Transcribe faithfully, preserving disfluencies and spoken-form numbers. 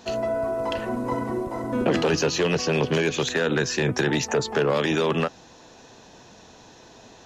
actualizaciones en los medios sociales y entrevistas, pero ha habido una